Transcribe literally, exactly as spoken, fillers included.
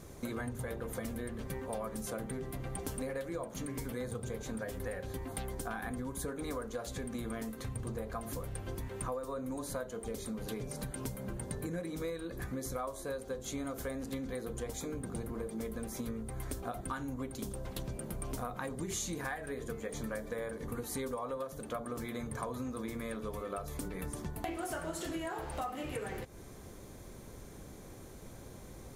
the event felt offended or insulted, they had every opportunity to raise objection right there, uh, and we would certainly have adjusted the event to their comfort. However, no such objection was raised. In her email, Miz Rao says that she and her friends didn't raise objection because it would have made them seem uh, unwitty. Uh, I wish she had raised objection right there. It would have saved all of us the trouble of reading thousands of emails over the last few days. It was supposed to be a public event.